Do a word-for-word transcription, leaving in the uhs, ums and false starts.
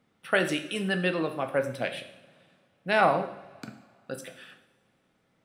Prezi in the middle of my presentation. Now, let's go.